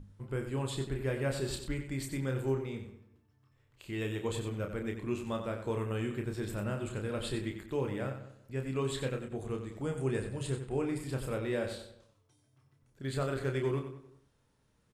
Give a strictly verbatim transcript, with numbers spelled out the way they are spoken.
των παιδιών σε πυρκαγιά σε σπίτι στη Μελβούρνη. χίλια διακόσια εβδομήντα πέντε κρούσματα κορονοϊού και τέσσερις θανάτους κατέγραψε η Βικτόρια για δηλώσεις κατά του υποχρεωτικού εμβολιασμού σε πόλεις της Αυστραλίας. Τρεις άνδρες κατηγορούν